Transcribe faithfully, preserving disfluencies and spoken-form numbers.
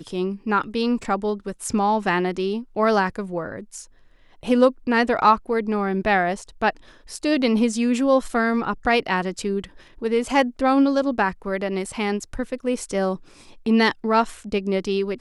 speaking, not being troubled with small vanity or lack of words. He looked neither awkward nor embarrassed, but stood in his usual firm, upright attitude, with his head thrown a little backward and his hands perfectly still, in that rough dignity which